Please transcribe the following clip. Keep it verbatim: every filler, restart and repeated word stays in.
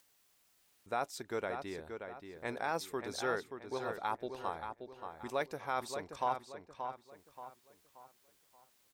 That's a good idea. That's a good idea. And as for dessert, as for dessert we'll have apple we'll pie. Have apple pie. We'd like to have we'd some like coffee. Some coffee.